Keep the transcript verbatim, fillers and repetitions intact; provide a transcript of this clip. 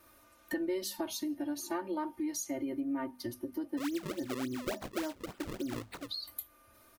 També és força interessant l'àmplia sèrie d'imatges de tota mida de divinitats i altres personatges.